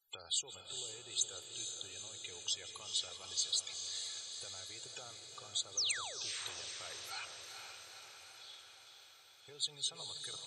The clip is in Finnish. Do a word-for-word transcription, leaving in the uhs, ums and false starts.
Suomen tulee edistää tyttöjen oikeuksia kansainvälisesti. Tänään vietetään kansainvälistä tyttöjen päivää. Helsingin Sanomat kertoo